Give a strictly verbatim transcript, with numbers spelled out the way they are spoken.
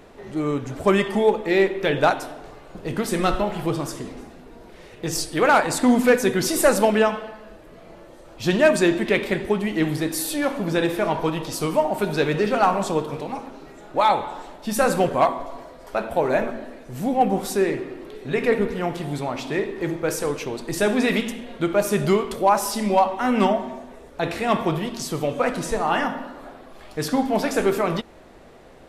de, du premier cours est telle date et que c'est maintenant qu'il faut s'inscrire. Et, et voilà, et ce que vous faites, c'est que si ça se vend bien, génial, vous n'avez plus qu'à créer le produit et vous êtes sûr que vous allez faire un produit qui se vend. En fait, vous avez déjà l'argent sur votre compte en banque. Waouh! Si ça ne se vend pas, pas de problème. Vous remboursez les quelques clients qui vous ont acheté et vous passez à autre chose. Et ça vous évite de passer deux, trois, six mois, un an à créer un produit qui ne se vend pas et qui ne sert à rien. Est-ce que vous pensez que ça peut faire une différence?